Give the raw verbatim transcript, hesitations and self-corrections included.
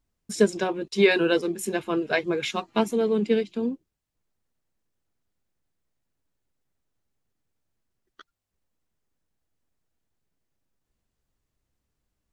Muss ich das interpretieren oder so ein bisschen davon, sag ich mal, geschockt warst oder so in die Richtung?